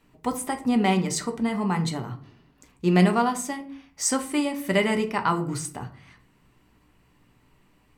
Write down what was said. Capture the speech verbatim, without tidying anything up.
podstatně méně schopného manžela. Jmenovala se Sophie Frederika Augusta.